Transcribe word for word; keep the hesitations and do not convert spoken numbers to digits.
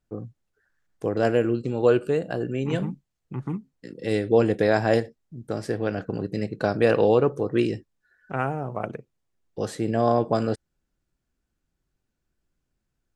por darle el último golpe al Ujú, minion, ujú. eh, vos le pegás a él. Entonces, bueno, es como que tiene que cambiar oro por vida. Ah, vale. O si no, cuando